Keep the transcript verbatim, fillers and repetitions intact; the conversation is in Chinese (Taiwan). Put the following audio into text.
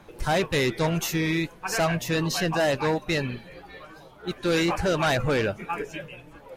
台北东区商圈现在都变一堆特卖会了。